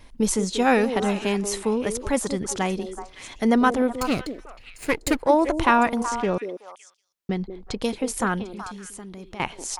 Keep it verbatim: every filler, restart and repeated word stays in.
Missus Joe had her hands full as President's lady, and the mother of Ted, for it took all the power and skill to get her son into his Sunday best.